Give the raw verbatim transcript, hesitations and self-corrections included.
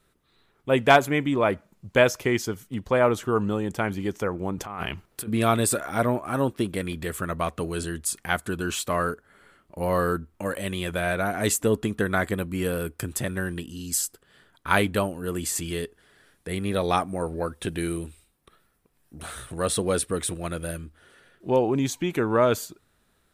Like, that's maybe, like, best case if you play out his career a million times, he gets there one time. To be honest, I don't I don't think any different about the Wizards after their start or or any of that. I, I still think they're not going to be a contender in the East. I don't really see it. They need a lot more work to do. Russell Westbrook's one of them. Well, when you speak of Russ,